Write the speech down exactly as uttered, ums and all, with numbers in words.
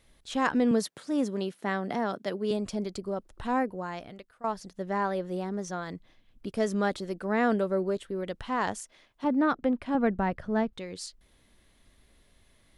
Chapman was pleased when he found out that we intended to go up the Paraguay and to cross into the valley of the Amazon, because much of the ground over which we were to pass had not been covered by collectors.